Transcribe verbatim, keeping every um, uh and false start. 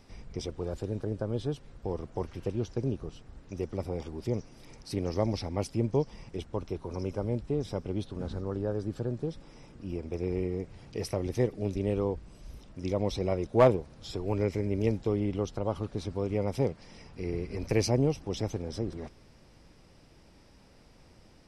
que se puede hacer en treinta meses por, por criterios técnicos de plazo de ejecución. Si nos vamos a más tiempo es porque económicamente se ha previsto unas anualidades diferentes y en vez de establecer un dinero, digamos, el adecuado según el rendimiento y los trabajos que se podrían hacer eh, en tres años, pues se hacen en seis.